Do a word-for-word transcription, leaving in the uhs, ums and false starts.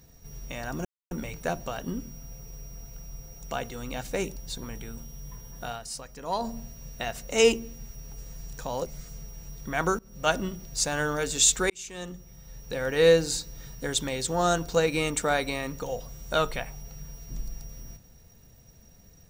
And I'm going to make that button by doing F eight. So I'm going to do uh, select it all, F eight, call it. Remember, button, center registration. There it is. There's maze one, play again, try again, goal. Okay.